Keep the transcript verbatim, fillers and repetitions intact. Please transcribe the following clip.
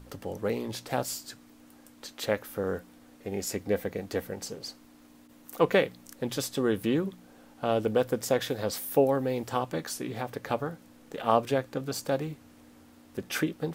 multiple range tests to check for any significant differences. Okay, and just to review, uh, the method section has four main topics that you have to cover: the object of the study, the treatment